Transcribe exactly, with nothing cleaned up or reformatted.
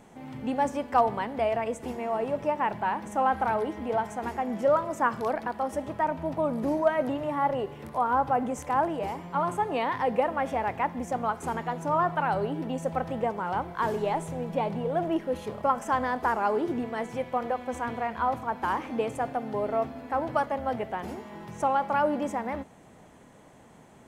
Di Masjid Kauman, Daerah Istimewa Yogyakarta, sholat tarawih dilaksanakan jelang sahur atau sekitar pukul dua dini hari. Wah, pagi sekali ya. Alasannya agar masyarakat bisa melaksanakan sholat tarawih di sepertiga malam alias menjadi lebih khusyuk. Pelaksanaan tarawih di Masjid Pondok Pesantren Al-Fatah, Desa Temborok, Kabupaten Magetan. Sholat tarawih di sana